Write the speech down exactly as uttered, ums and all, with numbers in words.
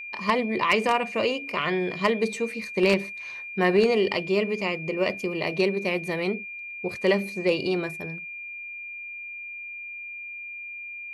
هل عايزة أعرف رأيك عن هل بتشوفي اختلاف ما بين الأجيال بتاعت دلوقتي والأجيال بتاعت زمان، واختلاف زي ايه مثلا؟